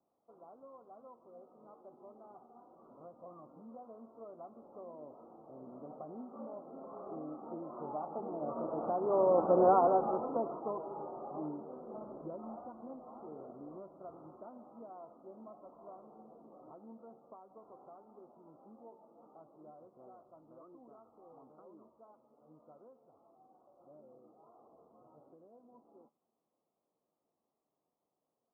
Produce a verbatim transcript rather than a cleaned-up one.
Lalo, Lalo pues, es una persona reconocida dentro del ámbito eh, del panismo y, y se va como secretario general al respecto y, y hay mucha gente en nuestra militancia aquí en Mazatlán, hay un respaldo total y definitivo hacia esta candidatura que Verónica encabeza. Eh, esperemos que